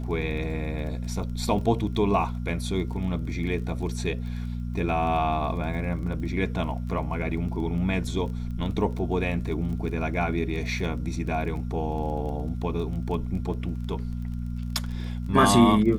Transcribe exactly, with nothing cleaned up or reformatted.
sta, sta un po' tutto là. Penso che con una bicicletta forse te la magari una bicicletta no, però magari comunque con un mezzo non troppo potente comunque te la cavi e riesci a visitare un po' un po', un po', un po' tutto. Ma, Ma sì, io